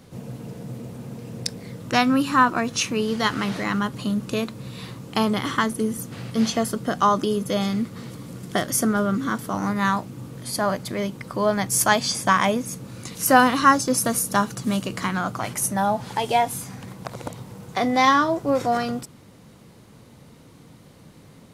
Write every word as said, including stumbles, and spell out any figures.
Then we have our tree that my grandma painted, and it has these, and she also put all these in, but some of them have fallen out, so it's really cool, and it's slice size. So it has just the stuff to make it kind of look like snow, I guess. And now we're going to